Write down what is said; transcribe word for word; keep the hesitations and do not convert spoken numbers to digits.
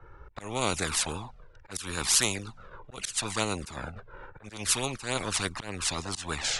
Aurora, therefore, as we have seen, watched for Valentine, and informed her of her grandfather's wish.